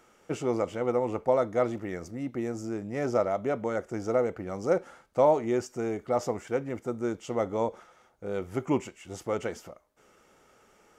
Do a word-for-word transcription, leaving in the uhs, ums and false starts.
pierwszego zacznienia wiadomo, że Polak gardzi pieniędzmi i pieniędzy nie zarabia, bo jak ktoś zarabia pieniądze, to jest klasą średnią, wtedy trzeba go wykluczyć ze społeczeństwa.